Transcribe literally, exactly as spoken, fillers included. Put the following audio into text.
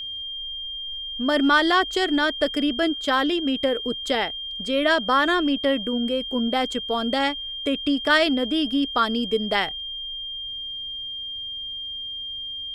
मरमाला झरना तकरीबन चाली मीटर उच्चा ऐ, जेह्‌ड़ा बारां मीटर डूंह्गे कुंडै च पौंदा ऐ ते टीकाय नदी गी पानी दिंदा ऐ।